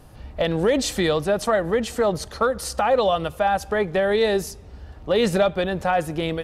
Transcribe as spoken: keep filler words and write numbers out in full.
And Ridgefield's, that's right, Ridgefield's Kurt Steidl on the fast break. There he is. Lays it up in and ties the game.